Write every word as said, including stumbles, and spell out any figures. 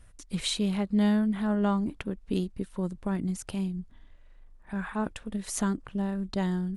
If she had known how long it would be before the brightness came, her heart would have sunk low down